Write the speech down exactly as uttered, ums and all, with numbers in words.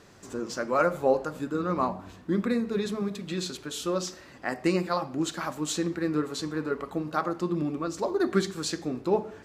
agora volta à vida normal. O empreendedorismo é muito disso, as pessoas é, têm aquela busca, ah, vou ser empreendedor, vou ser empreendedor, para contar para todo mundo, mas logo depois que você contou,